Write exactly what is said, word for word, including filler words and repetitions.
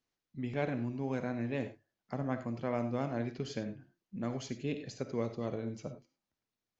Bigarren Mundu Gerran ere arma kontrabandoan aritu zen, nagusiki estatubatuarrentzat.